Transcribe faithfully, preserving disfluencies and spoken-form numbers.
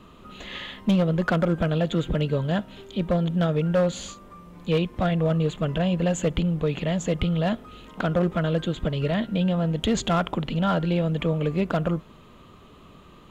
நீங்கள் வந்து கண்ட்ரோல் பேனலில் சூஸ் பண்ணிக்கோங்க. இப்போ வந்துட்டு நான் Windows eight point one use பண்ணுறேன். இதில் செட்டிங் போய்க்கிறேன். செட்டிங்கில் கண்ட்ரோல் பேனலில் சூஸ் பண்ணிக்கிறேன். நீங்கள் வந்துட்டு ஸ்டார்ட் கொடுத்தீங்கன்னா அதுலேயே வந்துட்டு உங்களுக்கு கண்ட்ரோல்